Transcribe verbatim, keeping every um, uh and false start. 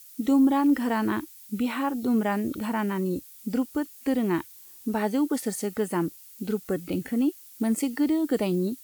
दुमरान घराना बिहार दुमरान घरानानि ध्रुपद दोरोङा बाजौ बोसोरसो गोजाम ध्रुपद देंखोनि मोनसे गोदो गोदायनि